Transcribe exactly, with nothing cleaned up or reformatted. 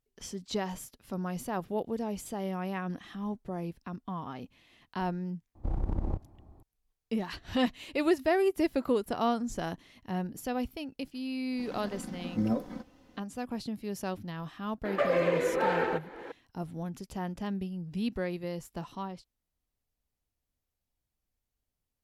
suggest for myself? What would I say I am? How brave am I? Um, yeah, it was very difficult to answer. Um, so I think if you are listening, nope. answer that question for yourself now. How brave are you on a scale of, of one to ten, ten being the bravest, the highest